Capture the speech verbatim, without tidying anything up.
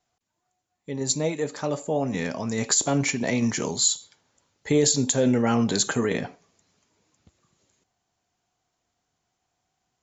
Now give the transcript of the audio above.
In his native California on the expansion Angels, Pearson turned around his career.